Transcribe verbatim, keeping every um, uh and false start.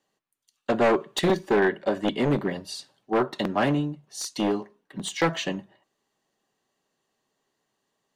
About two-thirds of the immigrants worked in mining, steel, construction,